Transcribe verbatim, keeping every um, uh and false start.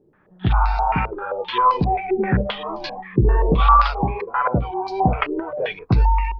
I love your nigga. Take it to me.